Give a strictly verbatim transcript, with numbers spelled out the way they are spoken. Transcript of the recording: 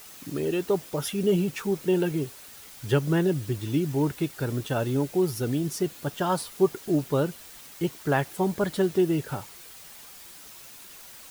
मेरे तो पसीने ही छूटने लगे जब मैंने बिजली बोर्ड के कर्मचारियों को जमीन से पचास फुट ऊपर एक प्लेटफॉर्म पर चलते देखा।